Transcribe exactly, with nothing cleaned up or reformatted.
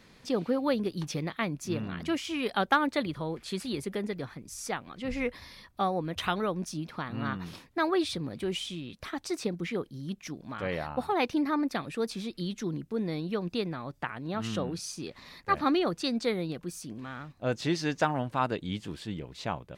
建我可以问一个以前的案件嘛，嗯、就是呃，当然这里头其实也是跟这里很像啊，就是呃，我们长荣集团啊，嗯、那为什么就是他之前不是有遗嘱嘛？对呀、啊，我后来听他们讲说，其实遗嘱你不能用电脑打，你要手写，嗯、那旁边有见证人也不行吗？呃，其实张荣发的遗嘱是有效的，